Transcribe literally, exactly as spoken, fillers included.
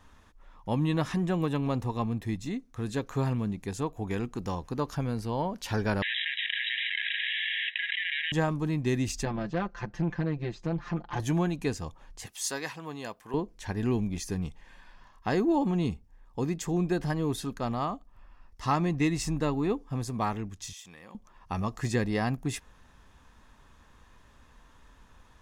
엄니는 한 정거장만 더 가면 되지? 그러자 그 할머니께서 고개를 끄덕끄덕 하면서 잘 가라. 한 분이 내리시자마자 같은 칸에 계시던 한 아주머니께서 잽싸게 할머니 앞으로 자리를 옮기시더니 아이고 어머니 어디 좋은 데 다녀오실까나? 다음에 내리신다고요? 하면서 말을 붙이시네요. 아마 그 자리에 앉고 싶